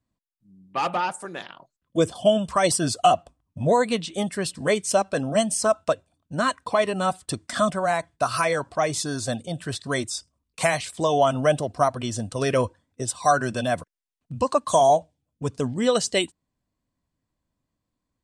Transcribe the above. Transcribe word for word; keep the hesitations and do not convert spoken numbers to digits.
Bye-bye for now. With home prices up, mortgage interest rates up, and rents up, but not quite enough to counteract the higher prices and interest rates, cash flow on rental properties in Toledo is harder than ever. Book a call with the real estate